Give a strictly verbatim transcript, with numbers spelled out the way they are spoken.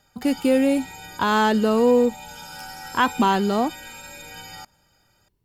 kékeré, àlọ́ o, àpàlọ́.